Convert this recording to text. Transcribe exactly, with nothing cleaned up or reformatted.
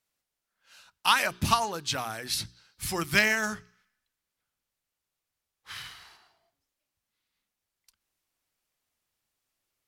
I apologize for their